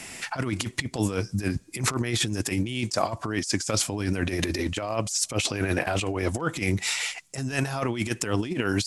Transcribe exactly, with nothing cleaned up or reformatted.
How do we give people the, the information that they need to operate successfully in their day-to-day jobs, especially in an agile way of working? And then how do we get their leaders